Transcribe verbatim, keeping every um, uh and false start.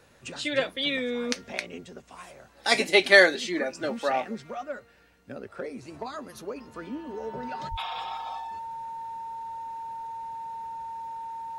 Just shootout for you. Pan into the fire. I can take care of the shootouts, no problem. Sam's brother. Now the crazy varmint's waiting for you over yonder.